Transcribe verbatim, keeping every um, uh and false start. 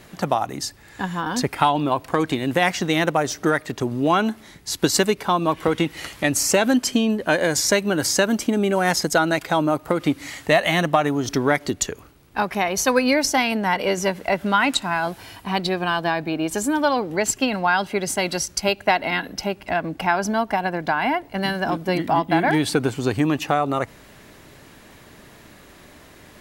antibodies uh-huh. to cow milk protein. And actually, the antibodies are directed to one specific cow milk protein, and seventeen, uh, a segment of seventeen amino acids on that cow milk protein that antibody was directed to. Okay, so what you're saying that is if, if my child had juvenile diabetes, isn't it a little risky and wild for you to say just take that an, take um, cow's milk out of their diet and then they'll be all better? You, you said this was a human child, not a